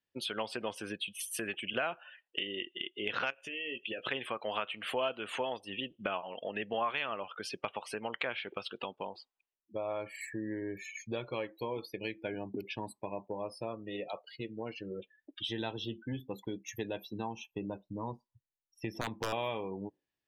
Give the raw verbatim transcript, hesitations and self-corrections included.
se lancer dans ces études, ces études-là et, et, et rater. Et puis après, une fois qu'on rate une fois, deux fois, on se dit vite, bah, on, on est bon à rien, alors que c'est pas forcément le cas. Je sais pas ce que t'en penses. Bah, je suis, je suis d'accord avec toi. C'est vrai que t'as eu un peu de chance par rapport à ça, mais après, moi, je, j'élargis plus parce que tu fais de la finance, je fais de la finance. C'est sympa.